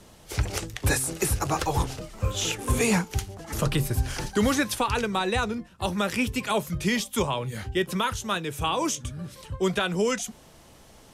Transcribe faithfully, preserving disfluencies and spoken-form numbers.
Das ist aber auch schwer. Vergiss es. Du musst jetzt vor allem mal lernen, auch mal richtig auf den Tisch zu hauen. Ja. Jetzt machst du mal eine Faust und dann holst